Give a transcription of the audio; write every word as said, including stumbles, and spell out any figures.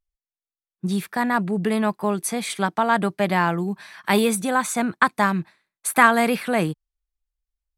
Dívka na bublinokolce šlapala do pedálů a jezdila sem a tam, stále rychleji.